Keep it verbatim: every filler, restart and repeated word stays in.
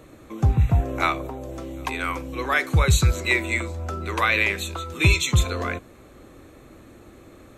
out. You know, the right questions give you the right answers, lead you to the right